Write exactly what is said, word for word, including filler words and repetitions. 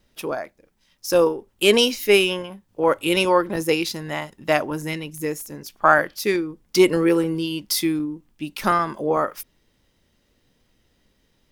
retroactive. So anything or any organization that, that was in existence prior to didn't really need to become or